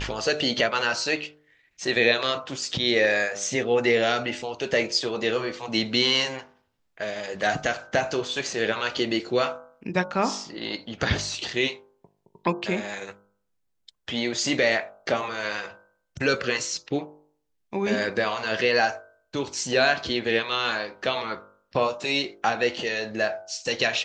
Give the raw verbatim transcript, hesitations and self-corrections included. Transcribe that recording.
Ils font ça, puis cabane à sucre, c'est vraiment tout ce qui est euh, sirop d'érable. Ils font tout avec du sirop d'érable. Ils font des beans, euh, de la tarte, tarte au sucre, c'est vraiment québécois. D'accord. C'est hyper sucré. OK. Euh, puis aussi, ben, comme euh, plats principaux, Oui. euh, ben, on aurait la tourtière qui est vraiment euh, comme un pâté avec euh, de la steak haché.